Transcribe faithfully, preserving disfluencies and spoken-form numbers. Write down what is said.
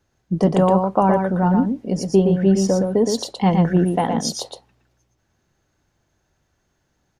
The Dog Park Run is being resurfaced and re-fenced.